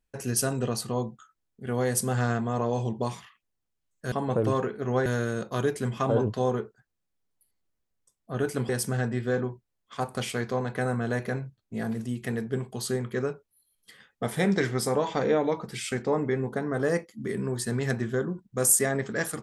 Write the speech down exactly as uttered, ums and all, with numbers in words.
لساندرا سراج رواية اسمها ما رواه البحر. محمد حلو. طارق رواية قريت لمحمد حلو. طارق قريت لمحمد اسمها ديفالو، حتى الشيطان كان ملاكا، يعني دي كانت بين قوسين كده. ما فهمتش بصراحة ايه علاقة الشيطان بانه كان ملاك بانه يسميها ديفالو، بس يعني في الاخر